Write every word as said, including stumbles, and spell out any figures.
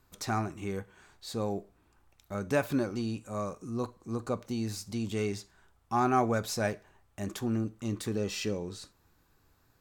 talent here. So uh, definitely uh, look look up these D Js on our website and tune into their shows.